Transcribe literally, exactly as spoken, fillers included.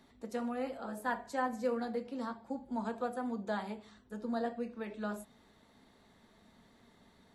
त्याच्यामुळे सातच्या आत जेवणं देखील हा खूप महत्वाचा मुद्दा आहे जर तुम्हाला क्विक वेट लॉस